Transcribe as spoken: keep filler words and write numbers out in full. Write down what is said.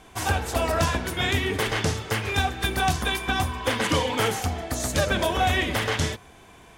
That's all right with me. Nothing, nothing, nothing's gonna step him away.